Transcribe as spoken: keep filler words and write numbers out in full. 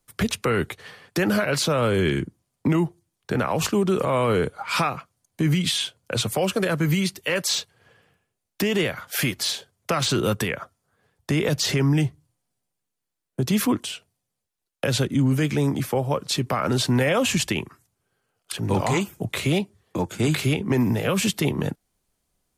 Pittsburgh, den har altså øh, nu, den er afsluttet og øh, har bevis, altså forskerne der har bevist, at det der fedt, der sidder der, det er temmelig værdifuldt. Altså i udviklingen i forhold til barnets nervesystem. Så, okay. okay. Okay. Okay, men nervesystemet,